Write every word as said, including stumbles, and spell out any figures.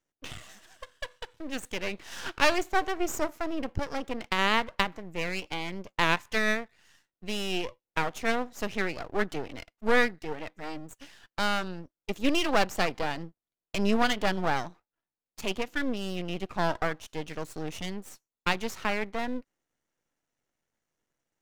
I'm just kidding. I always thought that'd be so funny to put like an ad at the very end after the outro. So here we go. We're doing it. We're doing it, friends. Um, if you need a website done and you want it done well, take it from me. You need to call Arch Digital Solutions. I just hired them